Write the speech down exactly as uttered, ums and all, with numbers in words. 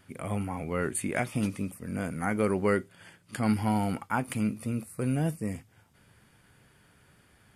Oh, my word. See, I can't think for nothing. I go to work, come home, I can't think for nothing.